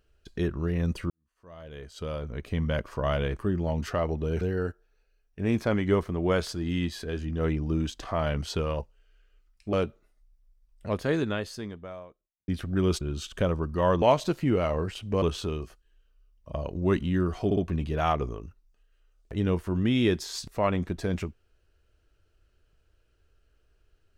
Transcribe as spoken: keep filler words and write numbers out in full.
it ran through Friday. So I, I came back Friday. Pretty long travel day there. And anytime you go from the west to the east, as you know, you lose time. So, but I'll tell you the nice thing about these realists is kind of regard, lost a few hours, but of uh, what you're hoping to get out of them. You know, for me, it's finding potential